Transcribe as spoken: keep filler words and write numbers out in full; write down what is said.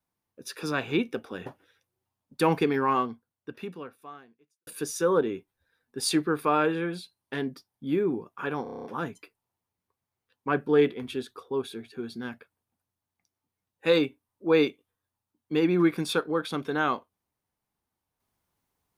It's because I hate the place. Don't get me wrong. The people are fine. It's the facility, the supervisors, and you I don't like. My blade inches closer to his neck. Hey, wait. Maybe we can start work something out.